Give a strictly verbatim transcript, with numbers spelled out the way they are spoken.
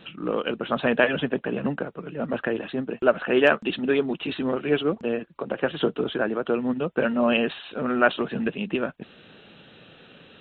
lo, el personal sanitario no se infectaría nunca, porque lleva mascarilla siempre. La mascarilla disminuye muchísimo el riesgo de contagiarse, sobre todo si la lleva todo el mundo, pero no es la solución definitiva.